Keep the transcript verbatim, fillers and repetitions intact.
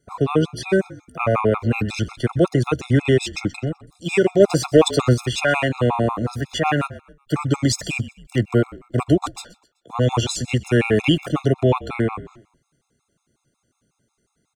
Лучше менеджерські роботи і звати Юлія Щукіна. Її робота створюється надзвичайно, надзвичайно трудомісткий продукт. Вона може сидіти рік над роботою.